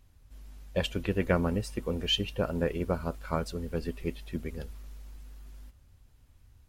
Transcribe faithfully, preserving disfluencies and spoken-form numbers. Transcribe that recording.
Er studierte Germanistik und Geschichte an der Eberhard Karls Universität Tübingen.